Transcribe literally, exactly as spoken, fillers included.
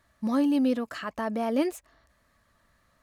मैले मेरो खाता ब्यालेन्स